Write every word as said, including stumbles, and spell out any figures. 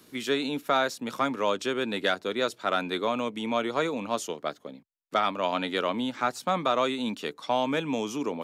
ویژه این فصل می‌خوایم راجع به نگهداری از پرندگان و بیماری‌های اونها صحبت کنیم. و همراهان گرامی، حتما برای اینکه کامل موضوع رو